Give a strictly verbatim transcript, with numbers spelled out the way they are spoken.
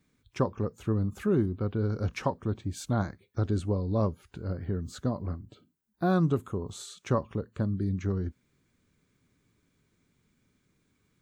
chocolate through and through, but a, a chocolatey snack that is well loved uh, here in Scotland. And, of course, chocolate can be enjoyed